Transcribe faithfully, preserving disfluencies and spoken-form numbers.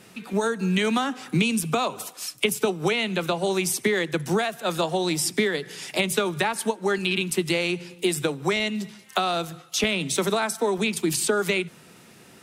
The word pneuma means both. It's the wind of the Holy Spirit, the breath of the Holy Spirit. And so that's what we're needing today, is the wind of change. So for the last four weeks, we've surveyed